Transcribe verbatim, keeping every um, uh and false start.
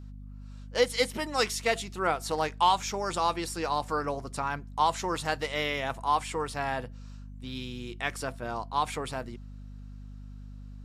It's it's been like sketchy throughout. So like offshores obviously offer it all the time. Offshores had the A A F. Offshores had the X F L. Offshores had the